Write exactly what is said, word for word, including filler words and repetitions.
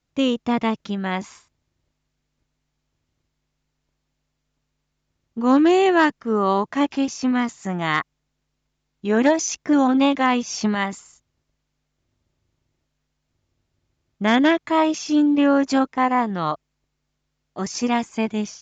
ていただきます。ご迷惑をおかけしますが、よろしくお願いします。ななかい診療所からのお知らせでした。